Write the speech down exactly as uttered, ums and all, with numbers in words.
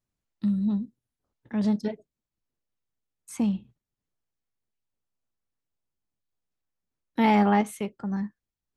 Uhum. A gente vai. Sim. É, lá é seco, né?